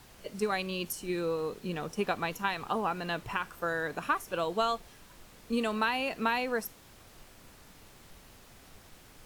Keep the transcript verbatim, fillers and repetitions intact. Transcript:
do I need to, you know, take up my time? Oh, I'm going to pack for the hospital. Well, you know, my, my response